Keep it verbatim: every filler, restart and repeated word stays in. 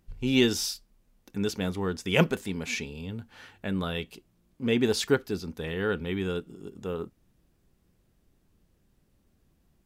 he is, in this man's words, the empathy machine, and like maybe the script isn't there, and maybe the the